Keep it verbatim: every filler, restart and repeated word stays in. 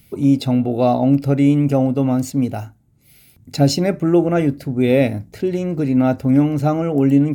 이 정보가 엉터리인 경우도 많습니다. 자신의 블로그나 유튜브에 틀린 글이나 동영상을 올리는